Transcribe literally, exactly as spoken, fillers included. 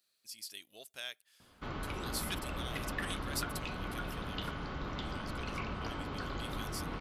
N C State Wolfpack. Total is fifty-nine. It's pretty impressive total. I kind of feel like he's good defense. And